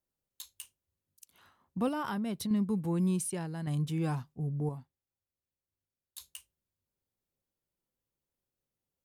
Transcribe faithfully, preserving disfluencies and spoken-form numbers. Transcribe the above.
Bola Ahmed Tinubu bụ onye isi ala Naịjirịa ugbu a.